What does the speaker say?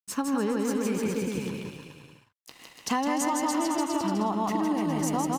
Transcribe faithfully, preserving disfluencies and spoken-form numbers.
선물 소개해드릴게요. 자외선 청소년 방어 트루엔에서